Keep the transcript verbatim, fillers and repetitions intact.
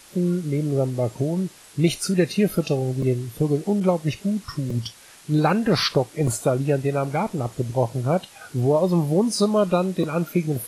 neben unserem Balkon nicht zu der Tierfütterung, die den Vögeln unglaublich gut tut, einen Landestock installieren, den er im Garten abgebrochen hat, wo er aus dem Wohnzimmer dann den anfliegenden